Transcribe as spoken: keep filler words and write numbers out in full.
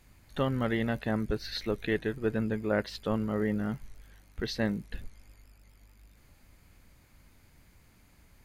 Gladstone Marina campus is located within the Gladstone Marina Precinct.